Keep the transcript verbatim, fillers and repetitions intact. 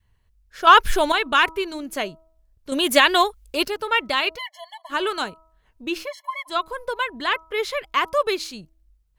সবসময় বাড়তি নুন চাই! তুমি জানো এটা তোমার ডায়েটের জন্য ভালো নয়, বিশেষ করে যখন তোমার ব্লাড প্রেশার এত বেশি।